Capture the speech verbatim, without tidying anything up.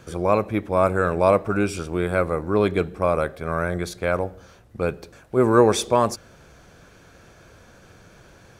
There's a lot of people out here and a lot of producers. We have a really good product in our Angus cattle, but we have a real response.